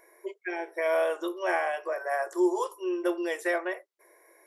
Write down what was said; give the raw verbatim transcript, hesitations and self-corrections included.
Là, ờ, Dũng là, gọi là, thu hút đông người xem đấy.